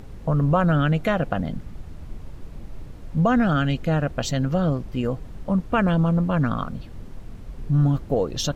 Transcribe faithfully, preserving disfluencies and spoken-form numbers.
on banaanikärpänen. Banaanikärpäsen valtio on Panaman banaani. Makoisa